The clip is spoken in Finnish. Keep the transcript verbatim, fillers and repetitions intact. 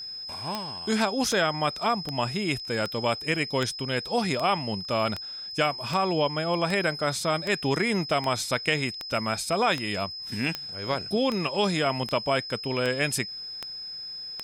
Aha. Yhä useammat ampumahiihtäjät ovat erikoistuneet ohiammuntaan ja haluamme olla heidän kanssaan eturintamassa kehittämässä lajia. Hmm, aivan. Kun ohiammuntapaikka tulee ensi